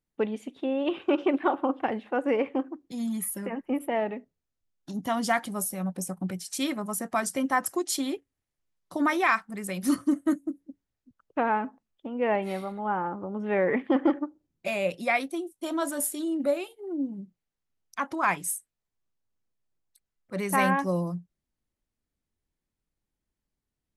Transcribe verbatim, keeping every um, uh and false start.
Por isso que, que dá vontade de fazer, Isso. sendo sincero. Então, já que você é uma pessoa competitiva, você pode tentar discutir com uma I A, por exemplo. Tá, quem ganha? Vamos lá, vamos ver. É, e aí tem temas assim bem atuais. Por Tá, exemplo,